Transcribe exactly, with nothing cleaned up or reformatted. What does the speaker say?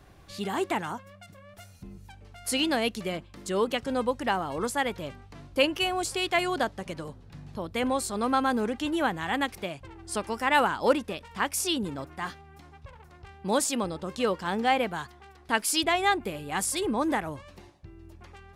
開いたら？次の駅で乗客の僕らは降ろされて点検をしていたようだったけど、とてもそのまま乗る気にはならなくて、そこからは降りてタクシーに乗った。もしもの時を考えればタクシー代なんて安いもんだろう。